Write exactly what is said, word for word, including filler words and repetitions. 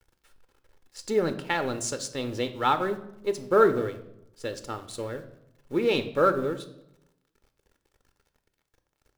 "Stealing cattle and such things ain't robbery, it's burglary," says Tom Sawyer. "We ain't burglars."